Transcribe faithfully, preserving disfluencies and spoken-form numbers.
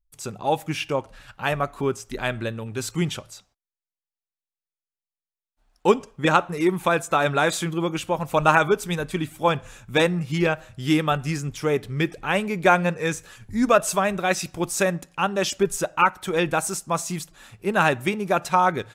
fünfzehn aufgestockt. Einmal kurz die Einblendung des Screenshots. Und wir hatten ebenfalls da im Livestream drüber gesprochen, von daher würde es mich natürlich freuen, wenn hier jemand diesen Trade mit eingegangen ist. Über zweiunddreißig Prozent an der Spitze aktuell, das ist massivst innerhalb weniger Tage.